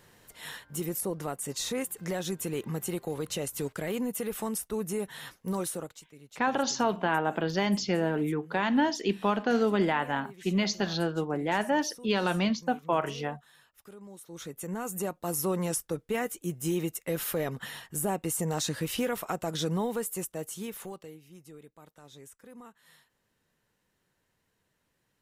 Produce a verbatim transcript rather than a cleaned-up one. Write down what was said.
девятьсот двадцать шесть для жителей материковой части Украины, телефон студии ноль сорок четыре. Cal ressaltar la presència de llucanes i porta adovellada, finestres adovellades i elements de forja. В Крыму слушайте нас в диапазоне сто пять и девять эф эм. Записи наших эфиров, а также новости, статьи, фото и видеорепортажи из Крыма